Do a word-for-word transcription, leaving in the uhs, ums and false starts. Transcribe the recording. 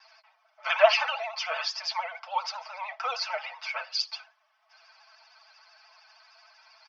The national interest is more important than your personal interest.